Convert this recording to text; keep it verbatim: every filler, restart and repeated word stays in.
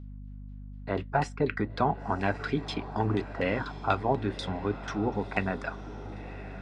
Elle passe quelque temps en Afrique et Angleterre avant de son retour au Canada.